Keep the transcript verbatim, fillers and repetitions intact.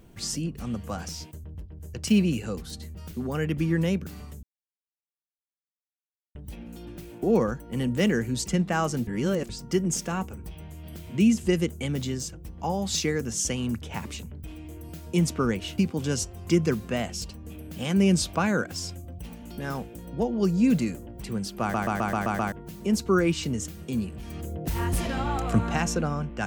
or seat on the bus. A T V host who wanted to be your neighbor. Or an inventor whose ten thousand relapses didn't stop him. These vivid images all share the same caption. Inspiration. People just did their best, and they inspire us. Now, what will you do to inspire? Inspiration is in you. From pass it on dot